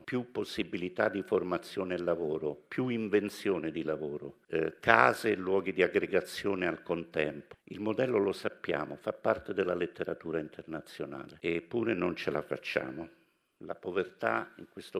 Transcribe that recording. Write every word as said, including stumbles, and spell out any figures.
più possibilità di formazione e lavoro, più invenzione di lavoro, eh, case e luoghi di aggregazione al contempo. Il modello lo sappiamo, fa parte della letteratura internazionale, eppure non ce la facciamo. La povertà in questo